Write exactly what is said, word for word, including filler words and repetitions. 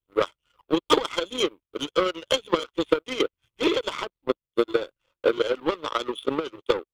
والدول حاليا الازمه الاقتصاديه هي اللي حتمت الوضع على الصومال وتو